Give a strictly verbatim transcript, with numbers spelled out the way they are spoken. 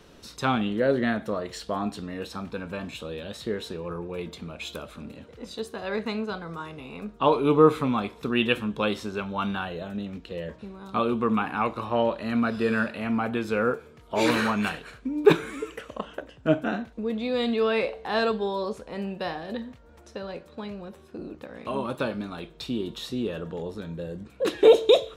I'm telling you, you guys are gonna have to like sponsor me or something eventually. I seriously order way too much stuff from you. It's just that everything's under my name. I'll Uber from like three different places in one night. I don't even care. Wow. I'll Uber my alcohol and my dinner and my dessert all in one night. God. Would you enjoy edibles in bed? So like playing with food during. Oh, I thought you meant like T H C edibles in bed.